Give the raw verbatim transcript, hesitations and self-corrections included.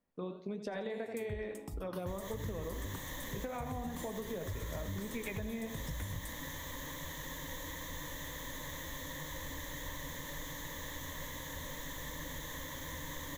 তো তুমি চাইলে এটাকে ব্যবহার করতে পারো। এছাড়া আরো অনেক পদ্ধতি আছে। তুমি কি এটা নিয়ে